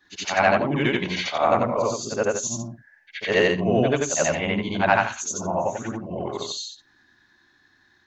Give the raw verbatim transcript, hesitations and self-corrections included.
Ich kann einen unglücklichen Strahlung auszusetzen, stellt Moritz sein Handy nachts immer auf Flugmodus.